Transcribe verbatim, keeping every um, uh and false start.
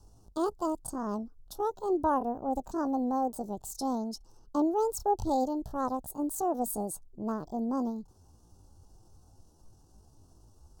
At that time, truck and barter were the common modes of exchange, and rents were paid in products and services, not in money.